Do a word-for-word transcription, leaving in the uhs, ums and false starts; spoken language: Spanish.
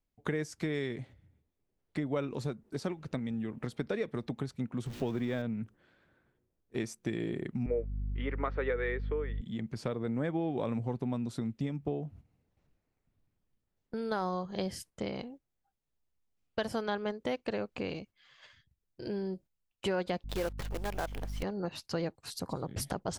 ¿Crees que, que igual, o sea, es algo que también yo respetaría, pero tú crees que incluso podrían, este, mo- ir más allá de eso y, y empezar de nuevo, o a lo mejor tomándose un tiempo? No, este, personalmente creo que mm, yo ya quiero terminar la relación, no estoy a gusto con lo que Sí. está pasando.